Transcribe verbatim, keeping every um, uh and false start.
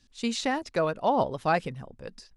She shan't go at all if I can help it.